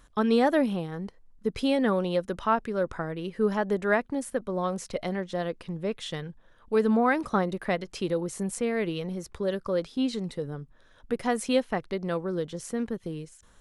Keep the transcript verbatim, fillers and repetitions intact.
On the other hand, the Piagnoni of the Popular Party, who had the directness that belongs to energetic conviction, were the more inclined to credit Tito with sincerity in his political adhesion to them, because he affected no religious sympathies.